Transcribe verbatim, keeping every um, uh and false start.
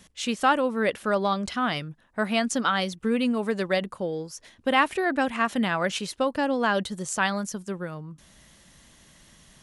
She thought over it for a long time, her handsome eyes brooding over the red coals, but after about half an hour she spoke out aloud to the silence of the room.